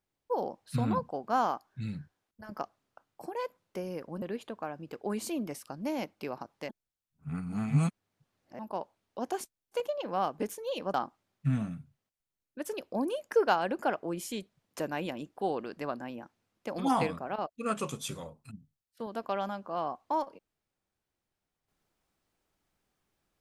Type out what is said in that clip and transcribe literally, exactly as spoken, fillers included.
とそのうん、子がうん、なんか「これっておねる人から見て美味しいんですかね？」って言わはって、うん、なんか私的には別にわたうん、別にお肉があるから美味しいじゃないやん、イコールではないやんって思ってるまあ、から、それはちょっと違う。そうだからなんかあ